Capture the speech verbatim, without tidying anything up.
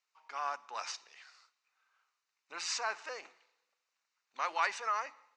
God blessed me. There's a sad thing. My wife and I,